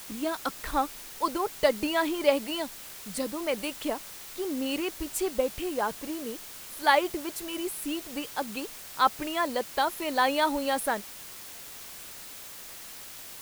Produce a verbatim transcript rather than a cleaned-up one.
ਦੀਆਂ ਅੱਖਾਂ ਉਦੋਂ ਟੱਡੀਆਂ ਹੀ ਰਹਿ ਗਈਆਂ ਜਦੋਂ ਮੈਂ ਦੇਖਿਆ ਕੀ ਮੇਰੇ ਪਿੱਛੇ ਬੈਠੇ ਯਾਤਰੀ ਨੇ ਫ਼ਲਾਈਟ ਵਿੱਚ ਮੇਰੀ ਸੀਟ ਦੇ ਅੱਗੇ ਆਪਣੀਆਂ ਲੱਤਾਂ ਫੈਲਾਈਆਂ ਹੋਈਆਂ ਸਨ।